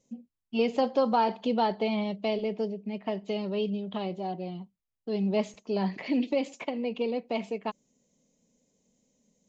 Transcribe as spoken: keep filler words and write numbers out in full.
ये सब तो बात की बातें हैं, पहले तो जितने खर्चे हैं वही नहीं उठाए जा रहे हैं। तो इन्वेस्ट इन्वेस्ट करने के लिए पैसे कहाँ।